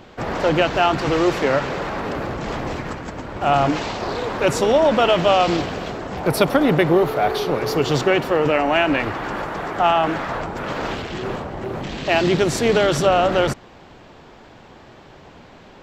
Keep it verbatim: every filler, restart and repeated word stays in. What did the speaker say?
to get down to the roof here. Um, it's a little bit of, um, it's a pretty big roof actually, which is great for their landing. Um, and you can see there's, uh, there's